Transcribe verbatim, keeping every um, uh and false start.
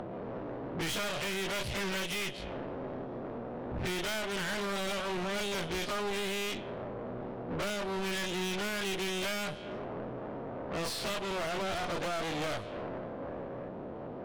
بشرحه فتح المجيد في باب عنوان له المؤلف بقوله: باب من الإيمان بالله الصبر على أقدار الله.